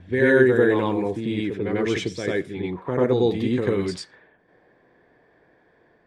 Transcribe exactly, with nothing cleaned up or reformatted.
very, very nominal fee for the membership site for the incredible decodes